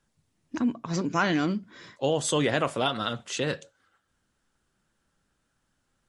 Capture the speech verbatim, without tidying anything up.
I wasn't planning on. Or saw your head off for that matter. Shit.